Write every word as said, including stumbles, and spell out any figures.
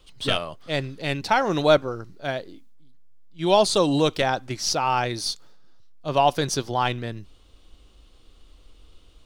So yeah. and and Tyrone Weber, uh, you also look at the size of offensive linemen